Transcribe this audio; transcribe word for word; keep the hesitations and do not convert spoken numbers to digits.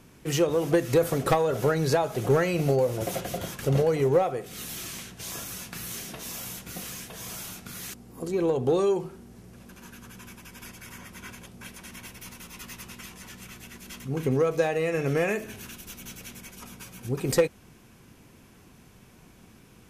Gives you a little bit different color, brings out the grain more the more you rub it. Let's get a little blue. We can rub that in in a minute. We can take